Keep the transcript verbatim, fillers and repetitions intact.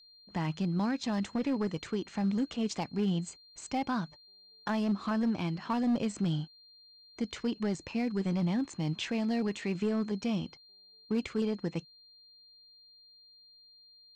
Back in March on Twitter with a tweet from Luke Cage that reads, "Step up. I am Harlem and Harlem is me." The tweet was paired with an announcement trailer which revealed the date. Retweeted with a